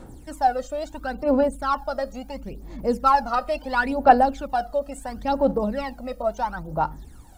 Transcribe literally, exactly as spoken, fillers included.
सर्वश्रेष्ठ करते हुए सात पदक जीते थे। इस बार भारतीय खिलाड़ियों का लक्ष्य पदकों की संख्या को दोहरे अंक में पहुंचाना होगा।